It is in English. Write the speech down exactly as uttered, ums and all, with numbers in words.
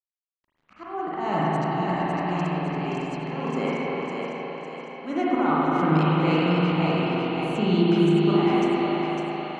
How on earth did Earth get into this building? With a graph from Invade Cave, C P squared.